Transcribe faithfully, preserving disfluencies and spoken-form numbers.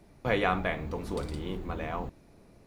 พยายามแบ่งตรงส่วนนี้มาแล้ว